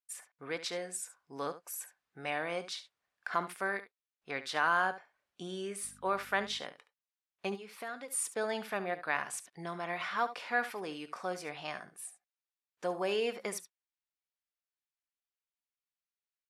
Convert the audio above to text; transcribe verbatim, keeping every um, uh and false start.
riches, looks, marriage, comfort, your job, ease, or friendship, and you found it spilling from your grasp no matter how carefully you close your hands. The wave is